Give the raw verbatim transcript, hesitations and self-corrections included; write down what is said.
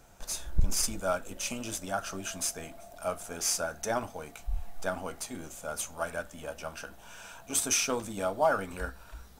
You can see that it changes the actuation state of this uh, downhoik, downhoik tooth that's right at the uh, junction. Just to show the uh, wiring here,